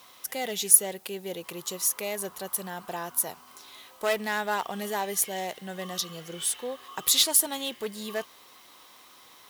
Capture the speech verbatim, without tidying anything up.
režisérky Věry Kryčevské Zatracená práce. Pojednává o nezávislé novinařině v Rusku a přišla se na něj podívat